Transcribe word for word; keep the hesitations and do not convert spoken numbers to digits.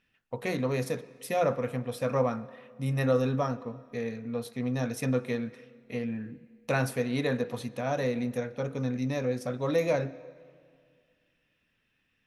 Ok, lo voy a hacer. Si ahora, por ejemplo, se roban dinero del banco, eh, los criminales, siendo que el, el transferir, el depositar, el interactuar con el dinero es algo legal,